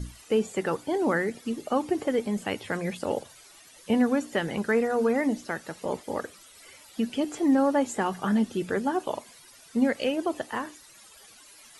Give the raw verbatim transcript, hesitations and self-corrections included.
space to go inward, you open to the insights from your soul. Inner wisdom and greater awareness start to flow forth. You get to know thyself on a deeper level, and you're able to ask